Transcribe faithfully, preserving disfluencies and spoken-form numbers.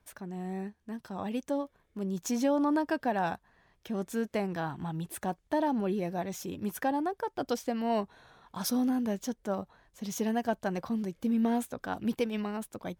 ですかね。なんか割ともう日常の中から共通点が、まあ、見つかったら盛り上がるし、見つからなかったとしても、あ、そうなんだ、ちょっとそれ知らなかったんで今度行ってみますとか見てみますとか言っ